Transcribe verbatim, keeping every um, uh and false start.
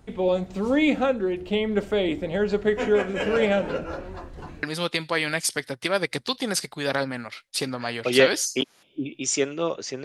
people and three hundred came to faith, and here's a picture of the three hundred. Al mismo tiempo hay una expectativa de que tú tienes que cuidar al menor siendo mayor. Oye, ¿sabes? Y, y siendo, siendo